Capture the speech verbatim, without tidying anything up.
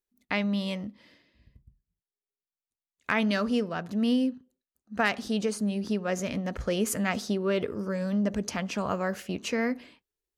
I mean, I know he loved me, but he just knew he wasn't in the place and that he would ruin the potential of our future